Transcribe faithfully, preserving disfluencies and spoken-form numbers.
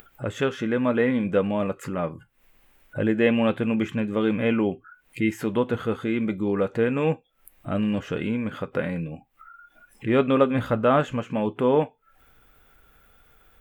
אשר שילם עליהם עם דמו על הצלב. על ידי אמונתנו בשני דברים אלו, כיסודות הכרחיים בגאולתנו, אנו נושעים מחטאינו. להיות נולד מחדש משמעותו